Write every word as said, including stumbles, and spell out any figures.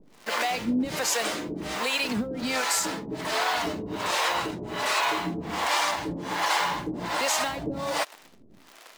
Magnificent, leading her Utes. This night, though,